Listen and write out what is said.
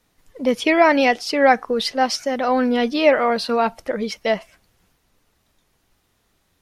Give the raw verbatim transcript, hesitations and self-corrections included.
The tyranny at Syracuse lasted only a year or so after his death.